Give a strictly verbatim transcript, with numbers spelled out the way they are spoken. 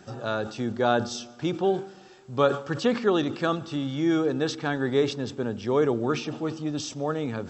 uh, to God's people, but particularly to come to you in this congregation. It's been a joy to worship with you this morning. Have